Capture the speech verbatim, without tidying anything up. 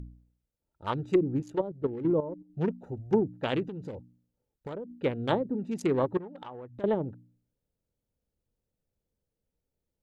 आमचेर विस्वास दवरलो म्हूण खूब्ब उपकारी तुमचो. परत केन्नाय तुमची सेवा करूंक आवडटलें आमकां.